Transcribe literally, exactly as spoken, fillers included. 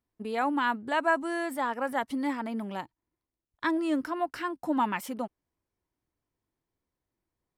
बेयाव माब्लाबाबो जाग्रा जाफिन्नो हानाय नंला। आंनि ओंखामआव खांखमा मासे दं!